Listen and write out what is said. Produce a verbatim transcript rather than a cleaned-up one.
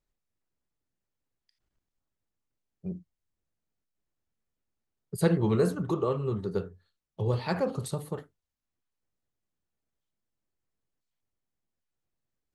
ثانية، بمناسبة جون ارنولد ده، هو الحكم كان صفر؟